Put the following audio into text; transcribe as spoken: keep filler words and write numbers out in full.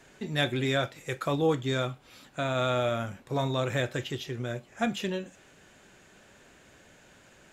Nəqliyyat, ekologiya ə, planları həyata keçirmək, həmçinin